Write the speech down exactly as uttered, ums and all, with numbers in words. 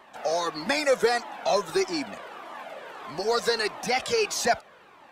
Our main event of the evening. More than a decade separated.